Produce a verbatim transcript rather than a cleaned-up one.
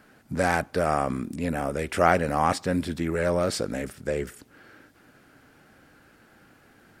that um, you know they tried in Austin to derail us, and they've they've